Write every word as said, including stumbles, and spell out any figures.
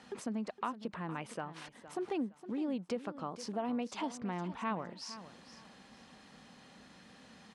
something to occupy myself, something really difficult so that I may test my own powers.